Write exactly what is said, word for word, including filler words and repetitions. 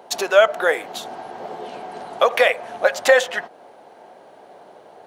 to the upgrades. Okay, let's test your